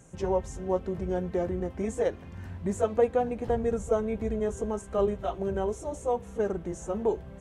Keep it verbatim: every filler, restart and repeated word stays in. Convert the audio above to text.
jawab semua tudingan dari netizen. Disampaikan Nikita Mirzani dirinya sama sekali tak mengenal sosok Ferdy Sambo.